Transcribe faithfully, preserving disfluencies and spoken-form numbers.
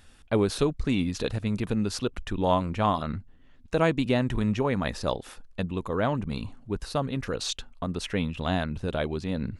I was so pleased at having given the slip to Long John that I began to enjoy myself and look around me with some interest on the strange land that I was in.